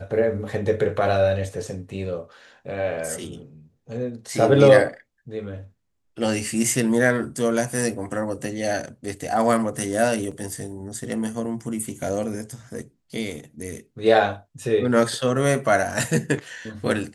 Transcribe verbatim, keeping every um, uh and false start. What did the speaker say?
pre- gente preparada en este sentido. Eh, Sí, eh, sí, ¿sabes mira, lo? Dime. lo difícil, mira, tú hablaste de comprar botella, este, agua embotellada y yo pensé, ¿no sería mejor un purificador de estos de que de Ya, sí. uno absorbe para por Ujú. el